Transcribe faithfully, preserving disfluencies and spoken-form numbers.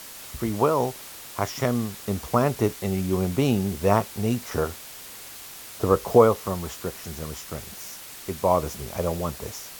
free will, Hashem implanted in a human being that nature to recoil from restrictions and restraints. It bothers me. I don't want this.